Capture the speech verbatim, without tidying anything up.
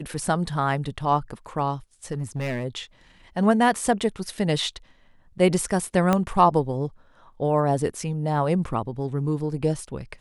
for some time to talk of Crofts and his marriage, and when that subject was finished, they discussed their own probable, or as it seemed now improbable, removal to Guestwick.